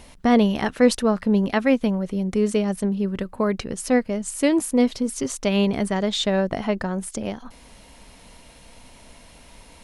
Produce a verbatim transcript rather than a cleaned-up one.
Benny, at first welcoming everything with the enthusiasm he would accord to a circus, soon sniffed his disdain as at a show that had gone stale.